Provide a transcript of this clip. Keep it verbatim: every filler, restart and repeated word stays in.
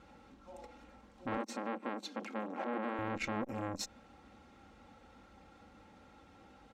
What's the difference between high energy and